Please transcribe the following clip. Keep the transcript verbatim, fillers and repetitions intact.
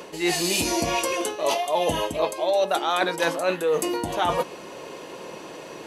Just me. Of all, of all the artists that's under top of